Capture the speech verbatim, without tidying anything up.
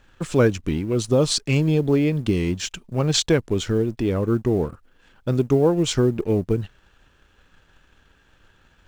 Fledgeby was thus amiably engaged when a step was heard at the outer door, and the door was heard to open.